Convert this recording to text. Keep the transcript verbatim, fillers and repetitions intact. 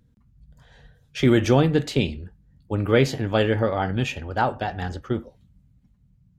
She rejoined the team when Grace invited her on a mission without Batman's approval.